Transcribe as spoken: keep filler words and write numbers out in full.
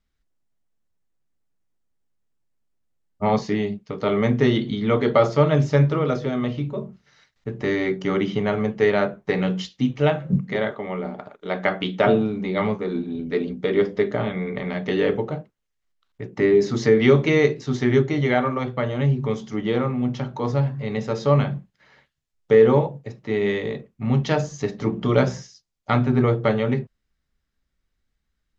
No, sí, totalmente. Y, y lo que pasó en el centro de la Ciudad de México, este, que originalmente era Tenochtitlan, que era como la, la capital, digamos, del, del Imperio Azteca en, en aquella época. Este, sucedió que, sucedió que llegaron los españoles y construyeron muchas cosas en esa zona, pero este, muchas estructuras antes de los españoles